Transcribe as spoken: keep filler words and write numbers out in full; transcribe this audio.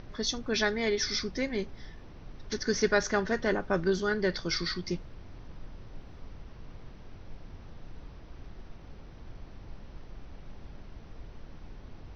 l'impression que jamais elle est chouchoutée, mais peut-être que c'est parce qu'en fait elle n'a pas besoin d'être chouchoutée.